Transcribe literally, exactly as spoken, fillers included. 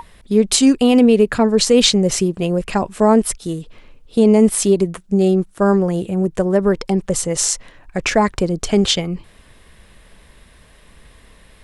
Your two animated conversation this evening with Count Vronsky, he enunciated the name firmly and with deliberate emphasis, attracted attention.